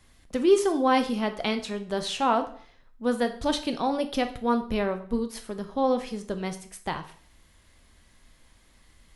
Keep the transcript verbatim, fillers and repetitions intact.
The reason why he had entered the shop was that Plushkin only kept one pair of boots for the whole of his domestic staff.